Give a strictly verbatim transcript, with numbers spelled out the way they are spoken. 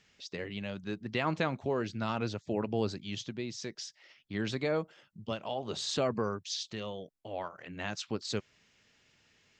there. You know, the, the downtown core is not as affordable as it used to be six years ago, but all the suburbs still are. And that's what's so